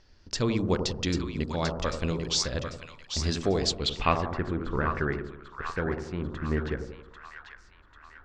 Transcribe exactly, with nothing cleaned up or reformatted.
"Tell you what to do," Nikolai Parfenovich said, and his voice was positively peremptory, or so it seemed to Mitya.